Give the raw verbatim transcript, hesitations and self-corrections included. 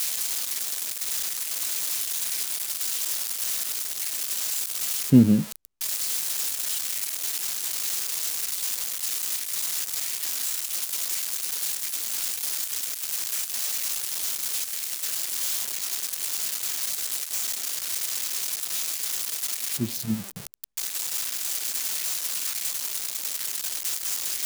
Hı hı. Kesinlikle.